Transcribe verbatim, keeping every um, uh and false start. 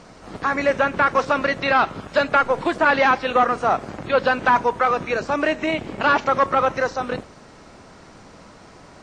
हामीले जनताको समृद्धि र जनताको खुशहाली हासिल गर्नु छ। त्यो जनताको प्रगति र समृद्धि, राष्ट्रको प्रगति र समृद्धि